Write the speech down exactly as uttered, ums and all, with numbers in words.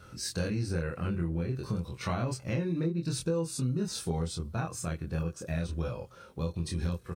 studies that are underway, the clinical trials, and maybe dispel some myths for us about psychedelics as well. Welcome to Health